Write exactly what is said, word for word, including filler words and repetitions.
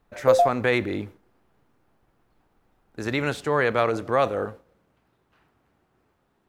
trust fund baby? Is it even a story about his brother?